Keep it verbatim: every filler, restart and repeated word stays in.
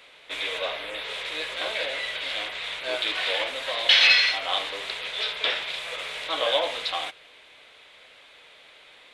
Would you call in the ball? And I'll go. Not all the time.